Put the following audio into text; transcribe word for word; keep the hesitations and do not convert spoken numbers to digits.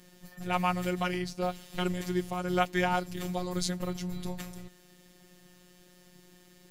La mano del barista permette di fare il latte art che è un valore sempre aggiunto.